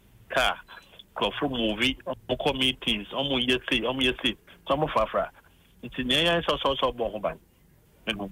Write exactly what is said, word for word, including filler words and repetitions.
car for movie or committees almost yes say almost yes say some of our it's in the so so so bon ban